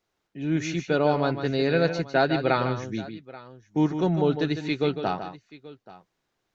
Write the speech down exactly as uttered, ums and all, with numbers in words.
Riuscì però a mantenere la città di Braunschweig, pur con molte difficoltà.